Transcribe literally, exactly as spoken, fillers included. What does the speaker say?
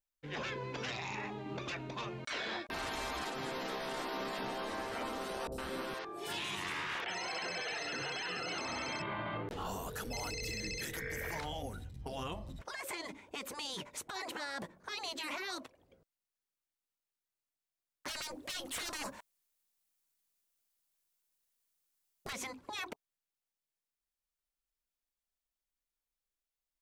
Oh, come on, dude. Pick up the phone. Hello? Listen, it's me, SpongeBob. I need your help. I'm in big trouble. Listen, you're...